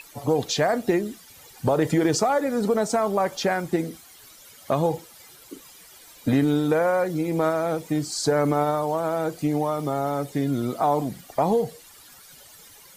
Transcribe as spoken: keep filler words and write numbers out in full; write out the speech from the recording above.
called chanting, but if you recite it, it's going to sound like chanting. Aho. Lillahi ma fi samawati wa ma fil ard. Aho.